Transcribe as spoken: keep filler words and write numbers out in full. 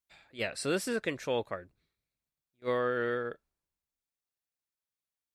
Yeah, so this is a control card. Your